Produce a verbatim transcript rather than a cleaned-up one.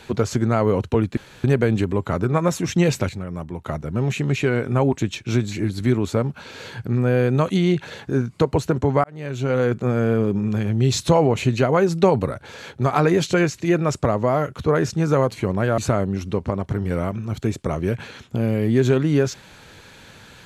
te sygnały od polityków, nie będzie blokady. Na nas już nie stać na, na blokadę. My musimy się nauczyć żyć z wirusem. No i to postępowanie, że miejscowo się działa, jest dobre. No ale jeszcze jest jedna sprawa, która jest niezałatwiona. Ja pisałem już do pana premiera w tej sprawie. Jeżeli jest